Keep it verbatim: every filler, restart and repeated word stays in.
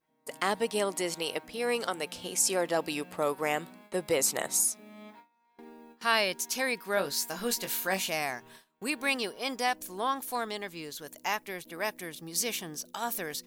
Abigail Disney appearing on the K C R W program, The Business. Hi, it's Terry Gross, the host of Fresh Air. We bring you in-depth, long-form interviews with actors, directors, musicians, authors,